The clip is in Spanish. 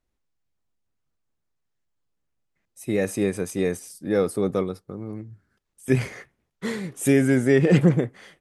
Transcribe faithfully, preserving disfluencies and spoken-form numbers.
Sí, así es, así es. Yo subo todos los... Sí, sí, sí, sí.